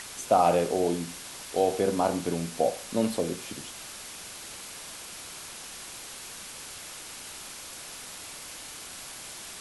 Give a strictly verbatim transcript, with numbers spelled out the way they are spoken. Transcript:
stare o, o fermarmi per un po'. Non so se ci riuscirò.